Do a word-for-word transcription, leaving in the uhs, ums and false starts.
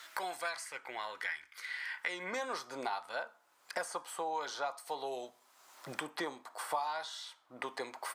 Conversa com alguém. Em menos de nada, essa pessoa já te falou do tempo que faz, do tempo que